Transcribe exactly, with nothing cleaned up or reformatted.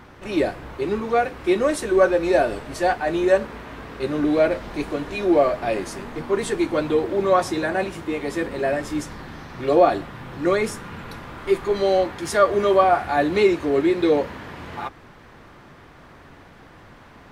Día en un lugar que no es el lugar de anidado, quizá anidan en un lugar que es contiguo a ese. Es por eso que cuando uno hace el análisis tiene que hacer el análisis global. No es, es como quizá uno va al médico volviendo